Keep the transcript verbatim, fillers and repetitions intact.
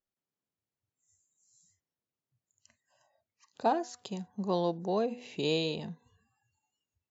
сказки голубой феи